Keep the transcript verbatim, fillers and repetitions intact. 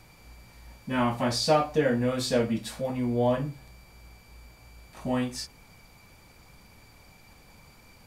Now if I stop there, notice that would be twenty-one point